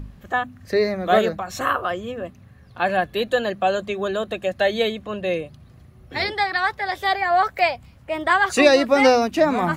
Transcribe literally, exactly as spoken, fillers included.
¿Está? Sí, me acuerdo. Vaya, pasaba allí, güey. Al ratito en el palo tigüelote que está allí, ahí donde... Ahí donde grabaste la serie vos que, que andabas sí, con... Sí, ahí donde Don Chema.